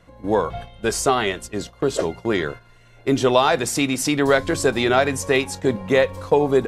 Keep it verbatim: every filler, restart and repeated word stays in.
work. The science is crystal clear. In July, the C D C director said the United States could get COVID